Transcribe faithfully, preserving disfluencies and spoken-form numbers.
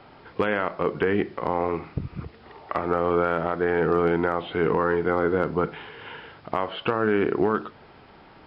layout update. Um, I know that I didn't really announce it or anything like that, but I've started work